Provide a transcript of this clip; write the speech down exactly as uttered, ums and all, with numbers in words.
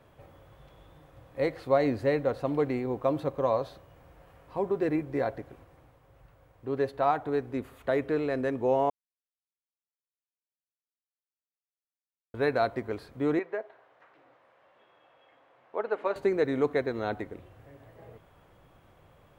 X, Y, Z or somebody who comes across, how do they read the article? Do they start with the title and then go on? Read articles. Do you read that? What is the first thing that you look at in an article?